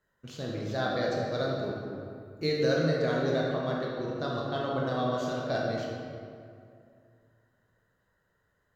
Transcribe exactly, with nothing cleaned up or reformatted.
પ્રશ્ન બીજા આપ્યા છે, પરંતુ એ દરને જાળવી રાખવા માટે પૂરતા મકાનો બનાવવામાં સરકાર નિષ્ફળ.